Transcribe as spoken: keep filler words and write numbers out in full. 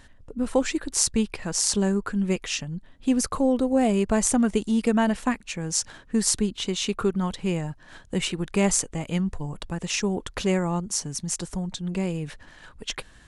but before she could speak her slow conviction, he was called away by some of the eager manufacturers whose speeches she could not hear, though she would guess at their import by the short, clear answers Mister Thornton gave, which